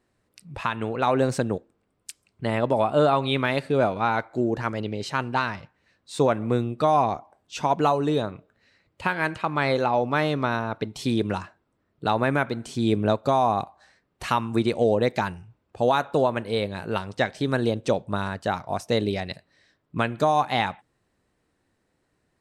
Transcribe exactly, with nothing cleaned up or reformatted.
พานุเล่าเรื่องสนุกแนนก็บอกว่าเออเอางี้ไหมคือแบบว่ากูทำแอนิเมชันได้ส่วนมึงก็ชอบเล่าเรื่องถ้างั้นทำไมเราไม่มาเป็นทีมล่ะเราไม่มาเป็นทีมแล้วก็ทำวิดีโอด้วยกันเพราะว่าตัวมันเองอ่ะหลังจากที่มันเรียนจบมาจากออสเตรเลียเนี่ยมันก็แอบ